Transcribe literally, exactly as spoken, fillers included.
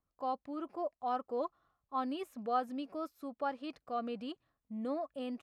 कपुरको अर्को Anis बज्मीको superhit comedy no entry